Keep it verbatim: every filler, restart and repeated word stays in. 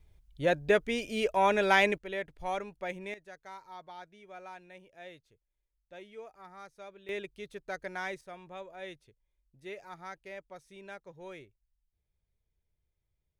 यद्यपि ई online platform पहिने जकाँ आबादीवला नहि अछि, तैओ अहाँसभ लेल किछु तकनाइ सम्भव अछि जे अहाँकेँ पसिनक होय।